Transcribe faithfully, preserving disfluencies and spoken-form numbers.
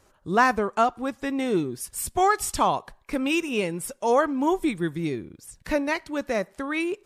Lather up with the news, sports talk, comedians, or movie reviews. Connect with at three